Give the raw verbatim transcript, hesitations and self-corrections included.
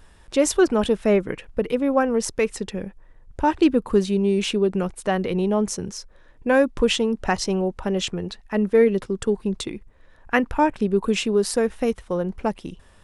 Jess was not a favourite, but everyone respected her, partly because you knew she would not stand any nonsense, no pushing, patting or punishment, and very little talking to, and partly because she was so faithful and plucky.